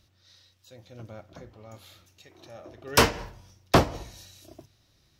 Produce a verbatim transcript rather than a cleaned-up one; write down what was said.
thinking about people I've kicked out of the group.